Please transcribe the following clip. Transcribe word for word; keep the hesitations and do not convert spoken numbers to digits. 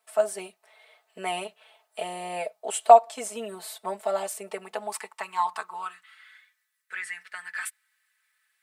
fazer, né? É, os toquezinhos, vamos falar assim, tem muita música que tá em alta agora, por exemplo, da Ana Castela.